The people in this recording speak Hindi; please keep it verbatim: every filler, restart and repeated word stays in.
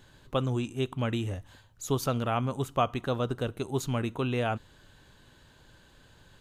उत्पन्न हुई एक मणि है, सो संग्राम में उस पापी का वध करके उस मणि को ले आ